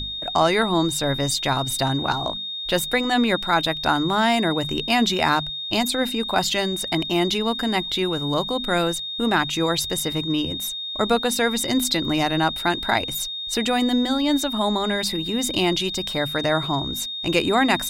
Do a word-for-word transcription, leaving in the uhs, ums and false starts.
all your home service jobs done well. Just bring them your project online or with the Angie app, answer a few questions, and Angie will connect you with local pros who match your specific needs. Or book a service instantly at an upfront price. So join the millions of homeowners who use Angie to care for their homes and get your next